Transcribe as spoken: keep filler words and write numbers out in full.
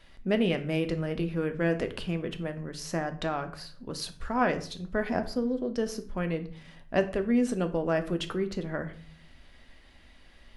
Many a maiden lady who had read that Cambridge men were sad dogs was surprised and perhaps a little disappointed at the reasonable life which greeted her.